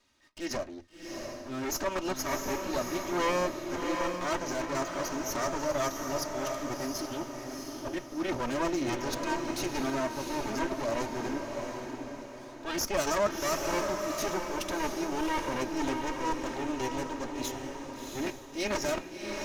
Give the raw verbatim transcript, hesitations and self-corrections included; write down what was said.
की जा रही है। इसका मतलब साफ है कि अभी जो है तकरीबन आठ हज़ार के आसपास सात हज़ार आठ सौ दस पोस्ट की वैकेंसी जो अभी पूरी होने वाली है जस्ट कुछ ही दिनों में, आपको तो रिजल्ट भी आ रहा है दो दिन में। तो इसके अलावा बात करें तो पीछे जो पोस्टें रहती है वो रहती है लगभग तकरीबन देख लें तो बत्तीस सौ यानी तीन हज़ार